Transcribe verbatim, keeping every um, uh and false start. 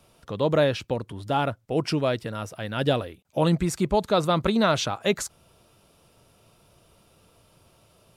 Všetko dobré, športu zdar, počúvajte nás aj naďalej. Olympijský podcast vám prináša ex